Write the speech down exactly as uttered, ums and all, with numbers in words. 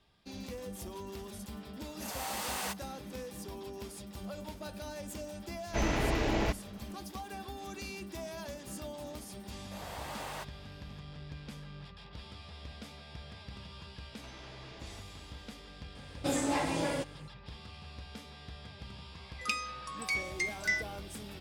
Jesus, Multiverse, Jesus, Europakreise, der Jesus, Trotz vor der Rudi, der Jesus. Wir feiern, tanzen,